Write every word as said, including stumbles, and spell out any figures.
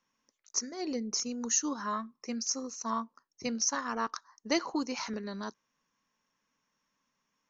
Ttmalen-d timucuha, timseḍṣa, timseɛraq d akud i ḥemmlen aṭas.